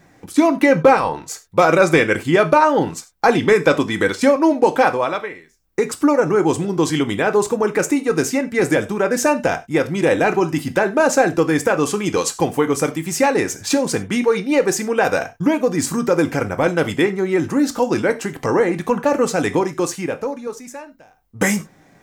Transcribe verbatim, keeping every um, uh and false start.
Opción que Bounce. Barras de energía Bounce. Alimenta tu diversión un bocado a la vez. Explora nuevos mundos iluminados como el castillo de cien pies de altura de Santa y admira el árbol digital más alto de Estados Unidos con fuegos artificiales, shows en vivo y nieve simulada. Luego disfruta del carnaval navideño y el Driscoll Electric Parade con carros alegóricos giratorios y Santa. veinte